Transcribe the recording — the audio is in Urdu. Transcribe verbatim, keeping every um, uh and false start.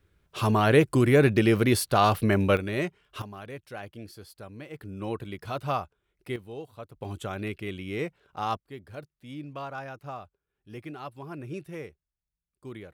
ہمارے کورئیر ڈیلیوری اسٹاف ممبر نے ہمارے ٹریکنگ سسٹم میں ایک نوٹ لکھا تھا کہ وہ خط پہنچانے کے لیے آپ کے گھر تین بار آیا تھا لیکن آپ وہاں نہیں تھے۔ (کورئیر)